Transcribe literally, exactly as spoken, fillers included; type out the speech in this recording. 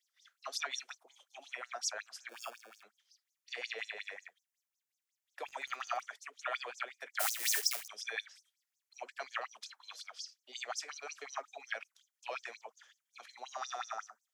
no sabiendo cómo, cómo iban a hacer, no sabían eh, cómo iban a estructurar el intercambio y eso, entonces como que cambiaron muchas cosas. Y básicamente nos fuimos a comer todo el tiempo, nos fuimos a,